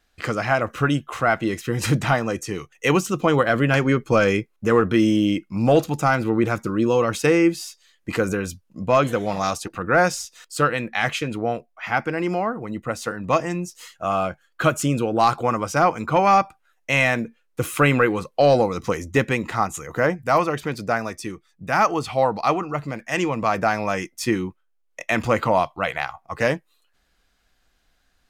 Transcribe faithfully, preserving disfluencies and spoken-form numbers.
because I had a pretty crappy experience with Dying Light two. It was to the point where every night we would play, there would be multiple times where we'd have to reload our saves because there's bugs that won't allow us to progress. Certain actions won't happen anymore when you press certain buttons. Uh, cutscenes will lock one of us out in co-op, and the frame rate was all over the place, dipping constantly, okay? That was our experience with Dying Light two. That was horrible. I wouldn't recommend anyone buy Dying Light two and play co-op right now, okay?